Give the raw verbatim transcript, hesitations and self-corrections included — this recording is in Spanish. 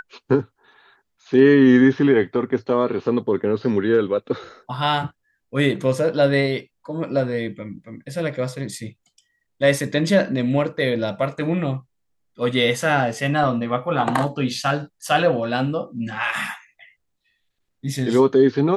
Sí, y dice el director que estaba rezando porque no se muriera el vato. Ajá. Oye, pues la de, ¿cómo? La de, pam, pam, esa es la que va a salir, sí. La de sentencia de muerte, la parte uno. Oye, esa escena donde va con la moto y sal- sale volando, nah. Y Dices, luego te dice, no,